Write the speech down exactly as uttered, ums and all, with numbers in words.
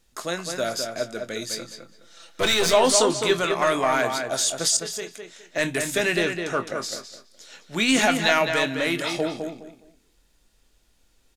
cleansed us at the basin. But he has also given our lives a specific and definitive purpose. We have now been made holy.